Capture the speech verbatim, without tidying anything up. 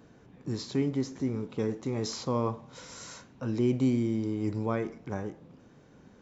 the strangest thing okay I think I saw a lady in white like